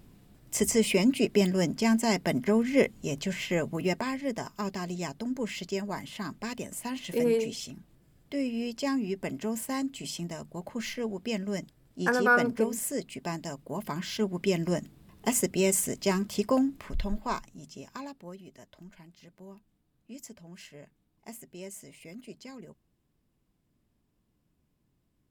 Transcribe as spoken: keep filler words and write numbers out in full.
此次选举辩论将在本周日，也就是五月八日的澳大利亚东部时间晚上八点三十分举行。对于将于本周三举行的国库事务辩论以及本周四举办的国防事务辩论， S B S 将提供普通话以及阿拉伯语的同传直播。与此同时， S B S 选举交流